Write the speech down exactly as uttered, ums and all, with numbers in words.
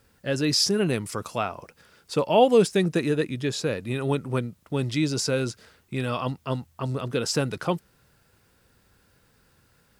as a synonym for cloud. So all those things that you, that you just said, you know, when when when Jesus says, you know, I'm I'm I'm I'm going to send the comfort.